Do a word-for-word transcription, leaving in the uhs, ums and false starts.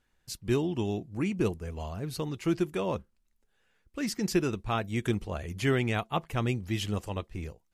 build or rebuild their lives on the truth of God. Please consider the part you can play during our upcoming Vision-a-thon appeal.